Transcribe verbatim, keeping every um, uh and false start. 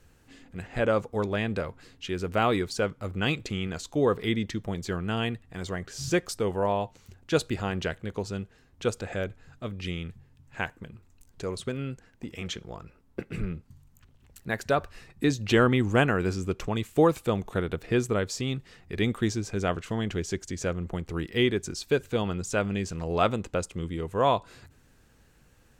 And ahead of Orlando. She has a value of, seven, of nineteen, a score of eighty-two point oh nine, and is ranked sixth overall, just behind Jack Nicholson, just ahead of Gene Hackman. Tilda Swinton, the Ancient One. Next up is Jeremy Renner. This is the twenty-fourth film credit of his that I've seen. It increases his average scoring to a sixty-seven point three eight. It's his fifth film in the seventies and eleventh best movie overall.